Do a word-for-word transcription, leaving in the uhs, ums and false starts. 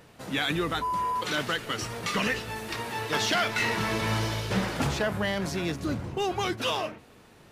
Yeah, and you're about to their breakfast. Got it? Yes, Chef! Chef Ramsay is like, oh my God!